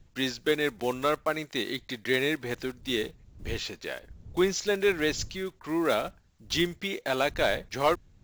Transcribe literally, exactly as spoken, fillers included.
ব্রিসবেনের বন্যার পানিতে একটি ড্রেনের ভেতর দিয়ে ভেসে যায়। কুইন্সল্যান্ডের রেস্কিউ ক্রুরা জিম্পি এলাকায় ঝড়